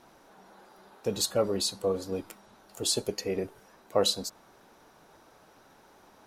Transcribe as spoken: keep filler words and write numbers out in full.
The discovery supposedly precipitated Parsons'